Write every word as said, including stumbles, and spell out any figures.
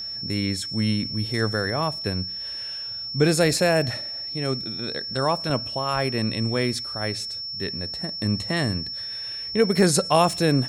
These we, we hear very often. But as I said, you know, they're often applied in, in ways Christ didn't intend. You know, because often